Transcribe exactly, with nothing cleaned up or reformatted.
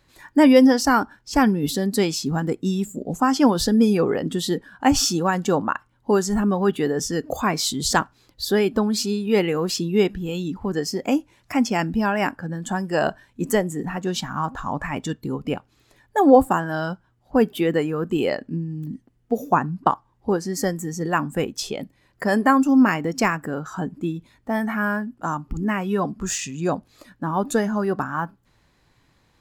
那原则上像女生最喜欢的衣服，我发现我身边有人就是哎喜欢就买，或者是他们会觉得是快时尚，所以东西越流行越便宜，或者是哎看起来很漂亮，可能穿个一阵子他就想要淘汰就丢掉。那我反而会觉得有点嗯不环保，或者是甚至是浪费钱。可能当初买的价格很低，但是它、呃、不耐用不实用，然后最后又把它